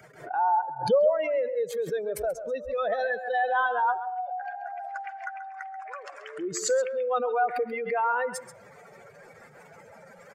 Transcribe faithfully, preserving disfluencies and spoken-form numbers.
Uh, Dorian is visiting with us. Please go ahead and stand on up. We certainly want to welcome you guys.